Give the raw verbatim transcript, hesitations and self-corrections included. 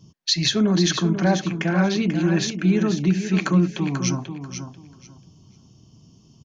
Si sono riscontrati casi di respiro difficoltoso.